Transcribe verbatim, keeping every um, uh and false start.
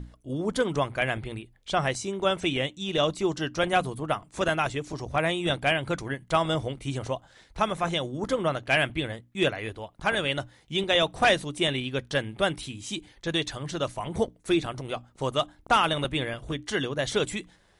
无症状感染病例。上海新冠肺炎医疗救治专家组组长、复旦大学附属华山医院感染科主任张文宏提醒说，他们发现无症状的感染病人越来越多。他认为呢，应该要快速建立一个诊断体系，这对城市的防控非常重要，否则大量的病人会滞留在社区。